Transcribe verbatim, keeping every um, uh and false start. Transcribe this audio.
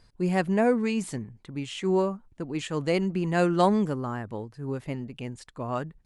we have no reason to be sure that we shall then be no longer liable to offend against God,